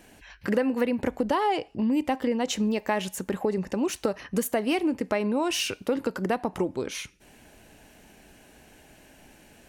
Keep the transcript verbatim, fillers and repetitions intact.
Когда мы говорим про куда, мы так или иначе, мне кажется, приходим к тому, что достоверно ты поймешь только когда попробуешь.